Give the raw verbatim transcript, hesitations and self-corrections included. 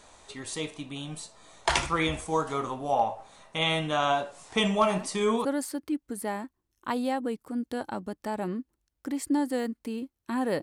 to your safety beams. Three and four go to the wall. And uh, pin one and two. Saraswati पूजा, आया वैकुंठ अवतारम, कृष्ण जयंती आरो